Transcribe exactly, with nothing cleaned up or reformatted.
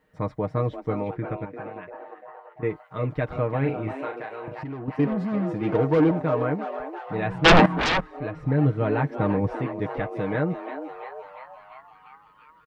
cent soixante, je pouvais monter top international à entre quatre-vingts et cent quarante kilos. C'est des gros volumes quand même. Mais la semaine, la semaine relax dans mon cycle de quatre semaines,